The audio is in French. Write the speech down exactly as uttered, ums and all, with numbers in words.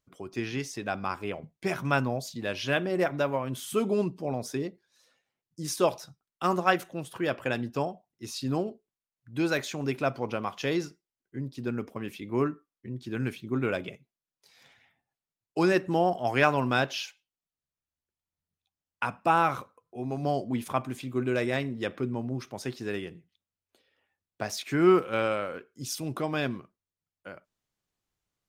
protégé, c'est la marée en permanence. Il n'a jamais l'air d'avoir une seconde pour lancer. Ils sortent un drive construit après la mi-temps et sinon, deux actions d'éclat pour Ja'Marr Chase, une qui donne le premier field goal, une qui donne le field goal de la game. Honnêtement, en regardant le match, à part au moment où il frappe le field goal de la gagne, il y a peu de moments où je pensais qu'ils allaient gagner. Parce que euh, ils sont quand même euh,